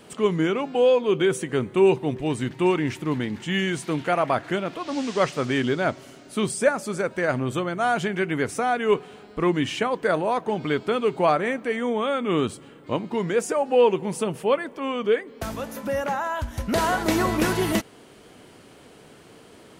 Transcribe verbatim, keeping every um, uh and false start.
Comer o bolo desse cantor, compositor, instrumentista, um cara bacana, todo mundo gosta dele, né? Sucessos eternos, homenagem de aniversário para o Michel Teló, completando quarenta e um anos. Vamos comer seu bolo com sanfona e tudo, hein? Vou te esperar na minha humilde...